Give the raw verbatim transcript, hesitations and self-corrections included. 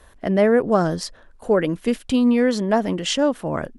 And there it was, courting fifteen years and nothing to show for it.